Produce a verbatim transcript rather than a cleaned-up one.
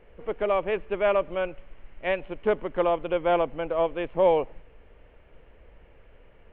Typical of his development and so typical of the development of this whole